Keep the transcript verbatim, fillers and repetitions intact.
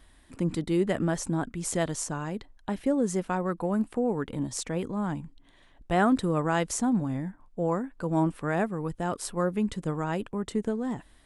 Something to do that must not be set aside, I feel as if I were going forward in a straight line, bound to arrive somewhere, or go on forever without swerving to the right or to the left.